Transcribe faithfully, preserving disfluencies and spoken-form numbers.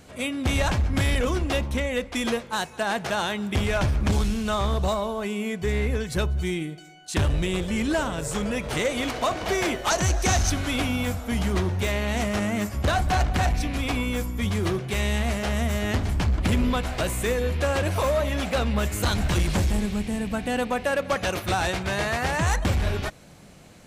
India मिळून खेळतील आता दांडिया, मुन्ना भाई देईल झप्पी, चमेली लाजून घेईल पप्पी. अरे catch me if you can, दादा catch me if you can. हिम्मत असेल तर होईल गंमत, सांगतोय butter butter butter butter butterfly man.